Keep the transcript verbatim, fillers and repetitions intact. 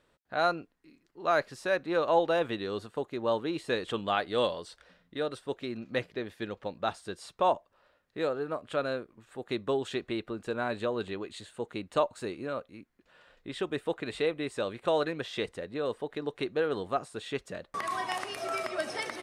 And like I said, you know, all their videos are fucking well researched, unlike yours. You're just fucking making everything up on bastard spot. You know, they're not trying to fucking bullshit people into an ideology which is fucking toxic. You know, you, you should be fucking ashamed of yourself. You're calling him a shithead. You know, fucking look at mirror, love. That's the shithead.